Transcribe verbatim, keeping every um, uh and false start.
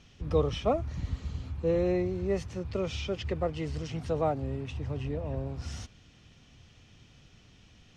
gorsza. Jest troszeczkę bardziej zróżnicowany, jeśli chodzi o